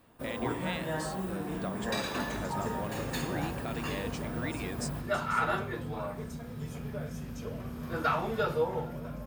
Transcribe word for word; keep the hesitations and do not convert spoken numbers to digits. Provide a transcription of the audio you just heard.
And your hands. Doctor Squatch has not one but three cutting-edge ingredients. 안 하는 게 좋아. 나 혼자서